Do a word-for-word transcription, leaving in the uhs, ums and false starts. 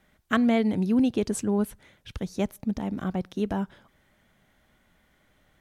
Anmelden im Juni geht es los, sprich jetzt mit deinem Arbeitgeber.